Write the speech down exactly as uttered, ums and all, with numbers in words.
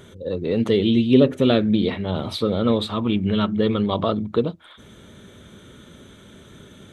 انت اللي يجيلك تلعب بيه، احنا اصلا انا واصحابي اللي بنلعب دايما مع بعض وكده.